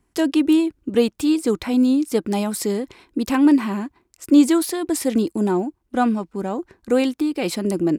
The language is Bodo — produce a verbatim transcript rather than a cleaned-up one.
तगिबि ब्रैथि जौथाइनि जोबनायावसो बिथांमोनहा स्निजौसो बोसोरनि उनाव ब्रह्मपुरआव रयेल्टी गायसनदोंमोन।